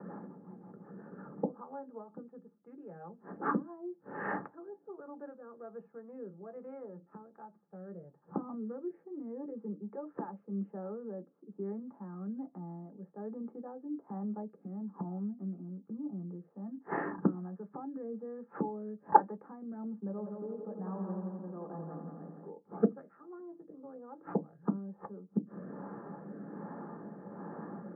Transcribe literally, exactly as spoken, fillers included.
Well, Holland, welcome to the studio. Hi. Tell us a little bit about Rubbish Renewed, what it is, how it got started. Um, Rubbish Renewed is an eco-fashion show that's here in town, and it was started in two thousand ten by Karen Holm and Amy Anderson um, as a fundraiser for, at the time, Realms Middle School, but now Realms Middle and Realms High School. That's right. How long has it been going on for? Uh, so